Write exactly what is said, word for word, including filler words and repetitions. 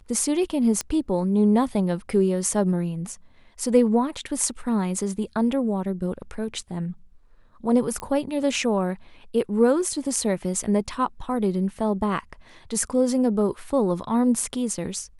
The Sudik and his people knew nothing of Kuyo's submarines, so they watched with surprise as the underwater boat approached them. When it was quite near the shore, it rose to the surface and the top parted and fell back, disclosing a boat full of armed skeezers.